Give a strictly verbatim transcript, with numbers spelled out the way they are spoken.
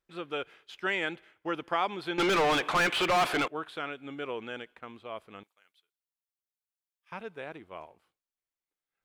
of the strand where the problem is in the middle, and it clamps it off, and it works on it in the middle, and then it comes off and unclamps it. How did that evolve?